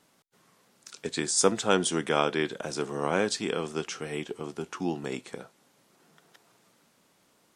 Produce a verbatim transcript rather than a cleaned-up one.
It is sometimes regarded as a variety of the trade of the toolmaker.